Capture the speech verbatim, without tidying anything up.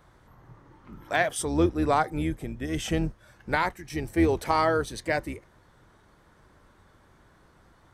Absolutely like new condition. Nitrogen filled tires. It's got the